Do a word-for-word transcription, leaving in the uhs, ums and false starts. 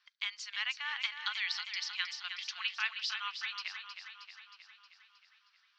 And Zomedica and others have discounts of up to twenty-five percent off retail.